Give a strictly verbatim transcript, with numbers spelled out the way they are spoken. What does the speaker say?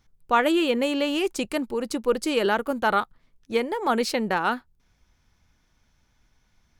பழைய எண்ணெயிலேயே சிக்கன் பொரிச்சு பொரிச்சு எல்லாருக்கும் தரான். என்ன மனுஷன்டா.